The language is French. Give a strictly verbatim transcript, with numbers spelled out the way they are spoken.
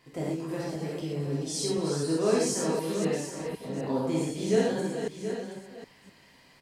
Tu as découvert avec euh, l'émission The Voice, en, en des épisodes.